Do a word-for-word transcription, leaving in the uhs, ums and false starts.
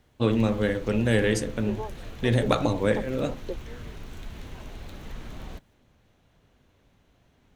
Rồi nhưng mà về vấn đề đấy sẽ cần liên hệ bác bảo vệ nữa.